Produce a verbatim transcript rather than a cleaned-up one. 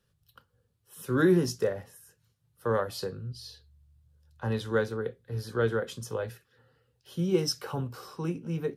through his death for our sins and his, resur his resurrection to life, he is completely victorious.